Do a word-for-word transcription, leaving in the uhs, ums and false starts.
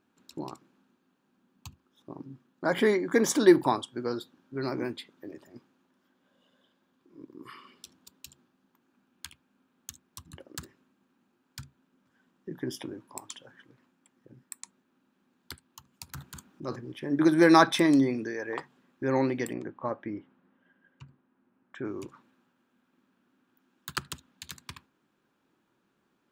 one. So actually, you can still leave const because we're not going to change anything. You can still leave const actually. Yeah. Nothing changed because we are not changing the array. We are only getting the copy to